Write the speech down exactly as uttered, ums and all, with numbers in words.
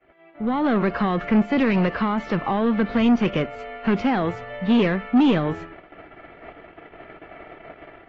Wallow recalled considering the cost of all of the plane tickets, hotels, gear, meals,